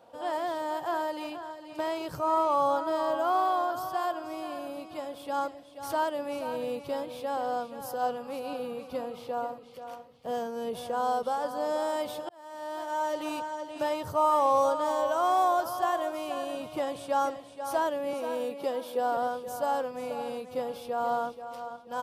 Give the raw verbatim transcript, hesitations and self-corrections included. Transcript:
علی میخانه را سر می کشم سر می کشم سر می کشم امشب از عشق علی میخانه را سر می کشم سر می کشم سر می کشم